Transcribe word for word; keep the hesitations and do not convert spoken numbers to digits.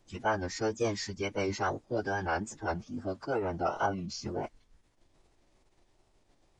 举办的射箭世界杯上获得男子团体和个人的奥运席位。